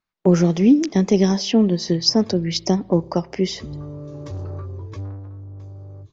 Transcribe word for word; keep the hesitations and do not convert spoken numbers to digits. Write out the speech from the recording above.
Aujourd'hui, l'intégration de ce saint Augustin au corpus